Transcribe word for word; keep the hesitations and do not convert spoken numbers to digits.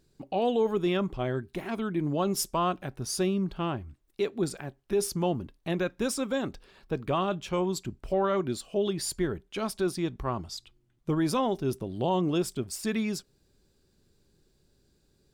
all over the empire gathered in one spot at the same time. It was at this moment and at this event that God chose to pour out His Holy Spirit just as He had promised. The result is the long list of cities,